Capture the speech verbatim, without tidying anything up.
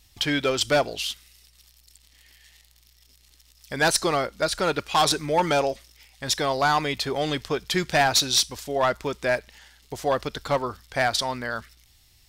to those bevels. And that's going to that's going to deposit more metal, and it's going to allow me to only put two passes before I put that before I put the cover pass on there.